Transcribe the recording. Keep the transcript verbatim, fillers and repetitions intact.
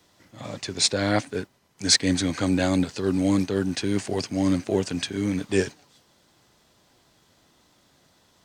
uh, to the staff that this game's going to come down to third and one, third and two, fourth and one, and fourth and two, and it did.